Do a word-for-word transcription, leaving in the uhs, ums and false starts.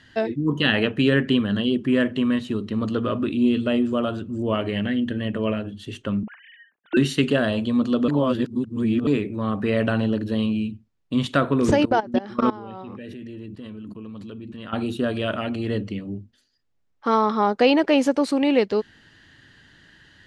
वो क्या है, क्या पीयर टीम है ना, ये पीयर टीम ऐसी होती है, मतलब अब ये लाइव वाला वो आ गया ना, इंटरनेट वाला सिस्टम। तो इससे क्या है कि मतलब वहां पे ऐड आने लग जाएंगी। इंस्टा खोलोगे सही तो बात है। वो वो ऐसे हाँ पैसे दे देते हैं बिल्कुल, मतलब इतने आगे से आगे आगे ही रहते हैं वो। हाँ हाँ, कहीं ना कहीं से तो सुन ही लेते हो।